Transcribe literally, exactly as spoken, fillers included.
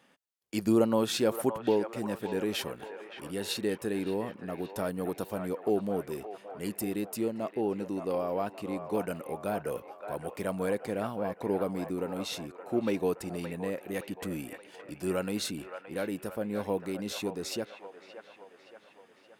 Ithurano cia Football Kenya Federation iria ciretereirwo na gutanywo gutabanio umuthi ni itiritio na o ni thutha wa wakiri Gordon Ogado kwamukira mwerekera wa kurugamia ithurano ici kuma igoti-ini inene ria Kitui. Ithurano ici irari itabanio honge-ini ciothe cia